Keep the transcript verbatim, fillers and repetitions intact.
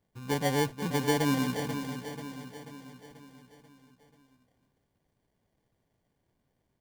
Dovresti vedermi.